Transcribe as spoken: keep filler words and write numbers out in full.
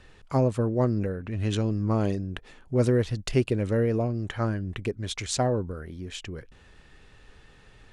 Oliver wondered in his own mind whether it had taken a very long time to get Mister Sowerberry used to it.